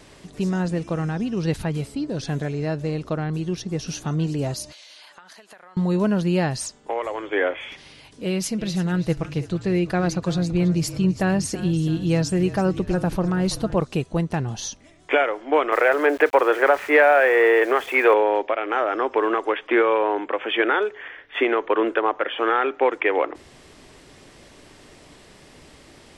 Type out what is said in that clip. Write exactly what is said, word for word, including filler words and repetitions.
víctimas del coronavirus, de fallecidos en realidad del coronavirus y de sus familias. Ángel Terrón, muy buenos días. Hola, buenos días. Es impresionante porque tú te dedicabas a cosas bien distintas y, y has dedicado tu plataforma a esto. ¿Por qué? Cuéntanos. Claro, bueno, realmente por desgracia eh, no ha sido para nada, ¿no? Por una cuestión profesional, sino por un tema personal, porque bueno,